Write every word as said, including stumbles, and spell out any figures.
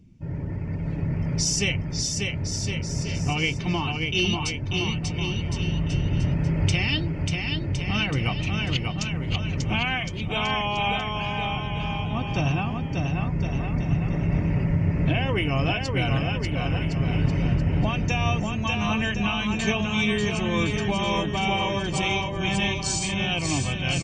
Six, six, six, six. Okay, come on. Okay, eight, come on. Eight, eight, eight, eight, eight. Ten, ten, ten. Oh, there we go. Oh, there we go. There we go. All right, we go. What the hell? What the hell? What the hell? What the hell? There we go. That's better. That's better. That's better. one thousand one hundred nine kilometers or twelve hours, eight minutes. I don't know about that.